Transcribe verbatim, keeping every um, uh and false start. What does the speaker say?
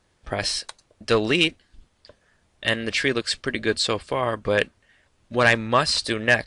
press delete, and the tree looks pretty good so far, but what I must do next